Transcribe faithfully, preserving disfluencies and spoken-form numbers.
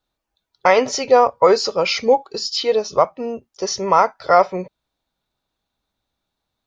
Einziger äußerer Schmuck ist hier das Wappen des Markgrafen